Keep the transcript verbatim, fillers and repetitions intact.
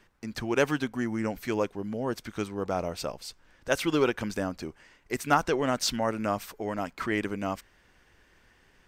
And to whatever degree we don't feel like we're more, it's because we're about ourselves. That's really what it comes down to. It's not that we're not smart enough or we're not creative enough.